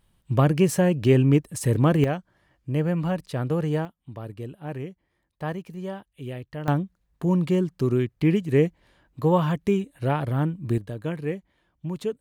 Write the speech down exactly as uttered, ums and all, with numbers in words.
ᱵᱟᱨᱜᱮᱥᱟᱭ ᱜᱮᱞ ᱢᱤᱛ ᱥᱮᱨᱢᱟ ᱨᱮᱭᱟᱜ ᱱᱚᱵᱷᱮᱢᱵᱚᱨ ᱪᱟᱸᱫᱳ ᱨᱮᱭᱟᱜ ᱵᱟᱨᱜᱮᱞ ᱟᱨᱮ ᱛᱟᱹᱨᱤᱠᱷ ᱨᱮᱭᱟᱜ ᱮᱭᱟᱭ ᱴᱟᱲᱟᱝ ᱯᱩᱱᱜᱮᱞ ᱛᱩᱨᱩᱭ ᱴᱤᱲᱤᱡ ᱨᱮ ᱜᱳᱣᱟᱦᱟᱴᱤ ᱨᱟᱜ ᱨᱟᱱ ᱵᱤᱨᱫᱟᱹᱜᱟᱲ ᱨᱮ ᱢᱩᱪᱟᱹᱫ